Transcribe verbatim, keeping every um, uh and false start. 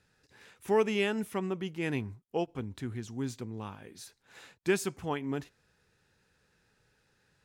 For the end from the beginning, open to his wisdom lies. Disappointment